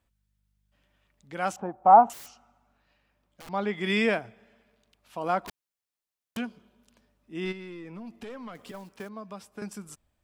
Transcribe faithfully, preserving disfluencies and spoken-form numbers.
Graça e paz. É uma alegria falar com você hoje e num tema que é um tema bastante desafiador.